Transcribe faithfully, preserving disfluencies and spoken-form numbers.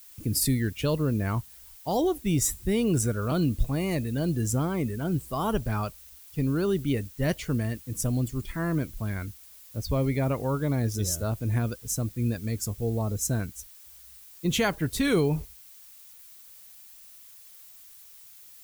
You can sue your children now. All of these things that are unplanned and undesigned and unthought about can really be a detriment in someone's retirement plan. That's why we got to organize this yeah. stuff and have something that makes a whole lot of sense. In chapter two,